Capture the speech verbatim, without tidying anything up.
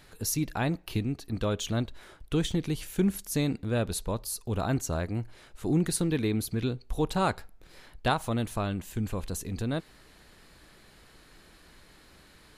Es sieht ein Kind in Deutschland durchschnittlich fünfzehn Werbespots oder Anzeigen für ungesunde Lebensmittel pro Tag. Davon entfallen fünf auf das Internet.